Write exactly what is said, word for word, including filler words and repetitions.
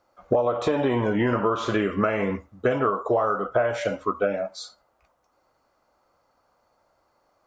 While attending the University of Maine, Bender acquired a passion for dance.